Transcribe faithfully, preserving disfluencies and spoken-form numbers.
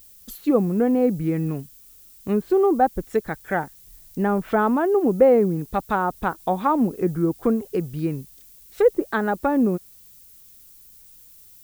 Stew mu no ebien no, nsu no bɛpete kakra, na mframa no mu bɛyɛ papaapa ɔha mu aduokun ebien. Fiti anapa no